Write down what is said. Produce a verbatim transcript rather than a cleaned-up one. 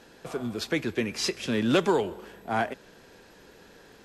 The Speaker's been exceptionally liberal. Uh